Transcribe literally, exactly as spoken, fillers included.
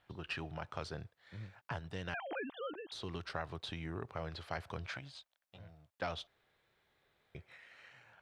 to go chill with my cousin. Mm-hmm. And then I solo traveled to Europe. I went to five countries. And that was